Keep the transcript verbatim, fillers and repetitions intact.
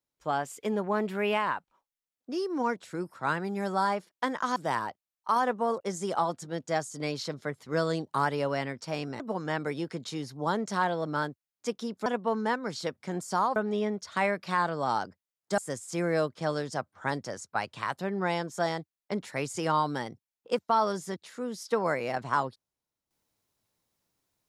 Plus, in the Wondery app. Need more true crime in your life? And of that, Audible is the ultimate destination for thrilling audio entertainment. Audible member, you could choose one title a month to keep Audible membership consult from the entire catalog. The Serial Killer's Apprentice by Katherine Ramsland and Tracy Ullman. It follows the true story of how